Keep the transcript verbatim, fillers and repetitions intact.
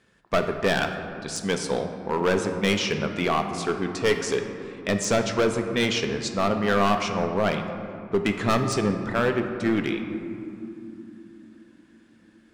by the death, dismissal, or resignation of the officer who takes it, and such resignation is not a mere optional right, but becomes an imperative duty.